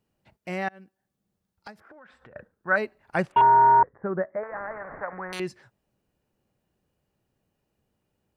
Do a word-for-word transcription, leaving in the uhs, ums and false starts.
And I forced it, right? I forced it. So the A I in some ways